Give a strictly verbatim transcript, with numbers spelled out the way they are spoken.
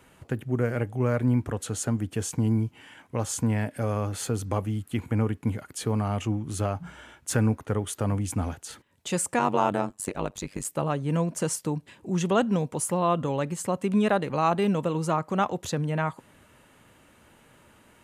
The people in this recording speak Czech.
Teď bude regulérním procesem vytěsnění, vlastně se zbaví těch minoritních akcionářů za cenu, kterou stanoví znalec. Česká vláda si ale přichystala jinou cestu. Už v lednu poslala do Legislativní rady vlády novelu zákona o přeměnách